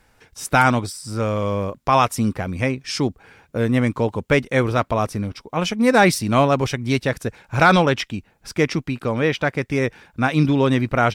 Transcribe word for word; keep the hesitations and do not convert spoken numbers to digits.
stánok s e, palacinkami, hej, šup, e, neviem koľko, päť eur za palacinočku. Ale však nedaj si, no, lebo však dieťa chce hranolečky s kečupíkom, vieš, také tie na indulone vyprážané